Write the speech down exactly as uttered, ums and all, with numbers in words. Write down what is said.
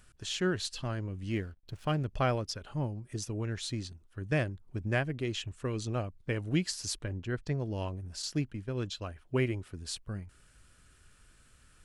The surest time of year to find the pilots at home is the winter season, for then, with navigation frozen up, they have weeks to spend drifting along in the sleepy village life, waiting for the spring.